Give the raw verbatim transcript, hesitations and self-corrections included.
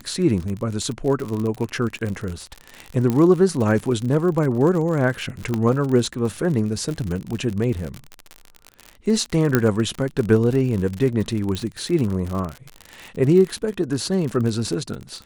exceedingly by the support of the local church interest, and the rule of his life was never by word or action to run a risk of offending the sentiment which had made him. His standard of respectability and of dignity was exceedingly high, and he expected the same from his assistants.